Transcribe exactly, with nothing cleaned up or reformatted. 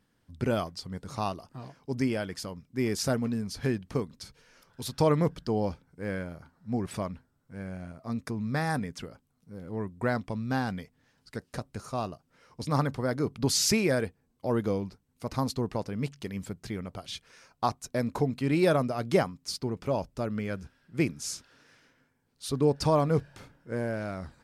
bröd som heter challah. Ja. Och det är liksom, det är ceremonins höjdpunkt. Och så tar de upp då eh, morfan, eh, Uncle Manny tror jag, eh, och Grandpa Manny ska katta challah. Och så när han är på väg upp, då ser Ari Gold, för att han står och pratar i micken inför trehundra pers, att en konkurrerande agent står och pratar med Vince. Så då tar han upp eh,